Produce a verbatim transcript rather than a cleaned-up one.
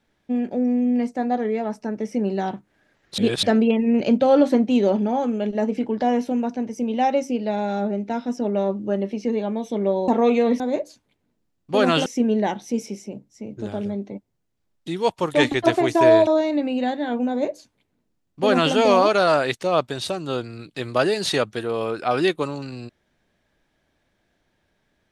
un, un estándar de vida bastante similar. Sí, Di- sí. También en todos los sentidos, ¿no? Las dificultades son bastante similares y las ventajas o los beneficios, digamos, o los desarrollos, ¿sabes? Todo es Bueno, yo- bastante similar, sí, sí, sí, sí, claro. totalmente. ¿Y vos por qué ¿Tú es que te has fuiste? pensado en emigrar alguna vez? ¿Te lo has Bueno, yo planteado? ahora estaba pensando en, en Valencia, pero hablé con un